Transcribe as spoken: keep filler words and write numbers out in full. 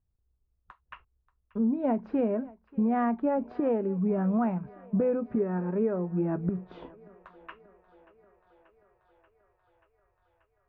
Mia acel nyang ki acel i wi angwen bedo pyeraryo wi abic.